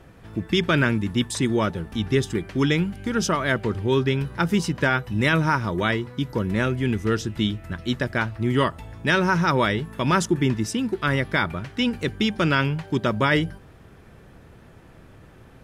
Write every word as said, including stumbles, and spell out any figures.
Pupipa ng the Deep Sea Water i District Kuling, Curaçao Airport Holding, a visita Nelha Hawaii i Cornell University na Ithaca, New York. Nelha Hawaii, pamasko twenty-five anya kaba, ting epipa ng kutabay